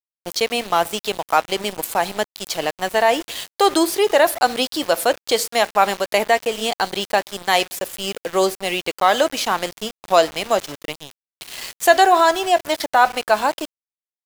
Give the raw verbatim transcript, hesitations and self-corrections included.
ढांचे में माजी के मुकाबले में मुफाहिमत की झलक नजर आई, तो दूसरी तरफ अमरीकी वफद जिसमें अक़वाम मुत्तहिदा के लिए अमरीका की नायब सफ़ीर रोज़मेरी डिकार्लो भी शामिल थी, हॉल में मौजूद रहीं। सदर रूहानी ने अपने खिताब में कहा कि